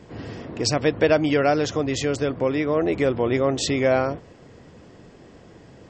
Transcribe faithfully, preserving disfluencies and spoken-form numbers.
que s'ha fet per a millorar les condicions del polígon i que el polígon siga